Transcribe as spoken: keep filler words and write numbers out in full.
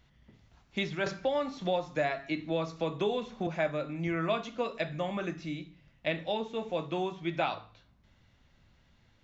His response was that it was for those who have a neurological abnormality and also for those without.